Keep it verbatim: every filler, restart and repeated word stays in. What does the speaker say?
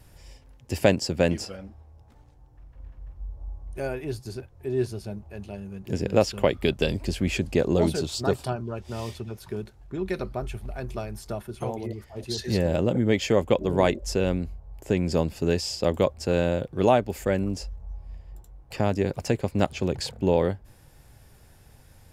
defense event. event. Yeah, it is the it is the endline event. Is it? That's so. quite good then, because we should get loads also, of stuff. It's nighttime right now, so that's good. We'll get a bunch of endline stuff as well. Oh, when we fight here. Yeah, let me make sure I've got the right um, things on for this. So I've got uh, reliable friend, cardio. I'll take off natural explorer.